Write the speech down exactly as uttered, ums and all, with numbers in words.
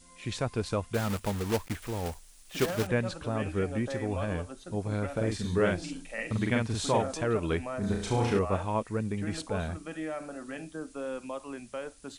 She sat herself down upon the rocky floor, shook the dense cloud of her beautiful hair over her face and breast, and began to sob terribly in the torture of a heart-rending despair.